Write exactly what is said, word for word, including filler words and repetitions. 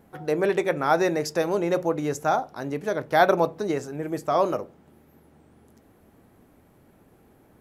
MLA ticket నాదే next time నేనే పోటీ చేస్తా అని చెప్పి అక్కడ క్యాడర్ మొత్తం చేసి నిర్మిస్తూ ఉన్నారు.